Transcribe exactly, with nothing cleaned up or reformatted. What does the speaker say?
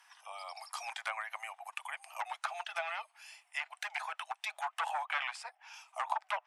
মুখ্যমন্ত্ৰী ডাঙৰীয়াক আমি অৱগত কৰিম আৰু মুখ্যমন্ত্ৰী ডাঙৰীয়াও এই গোটেই বিষয়টো অতি গুৰুত্ব সহকাৰে লৈছে আৰু খুব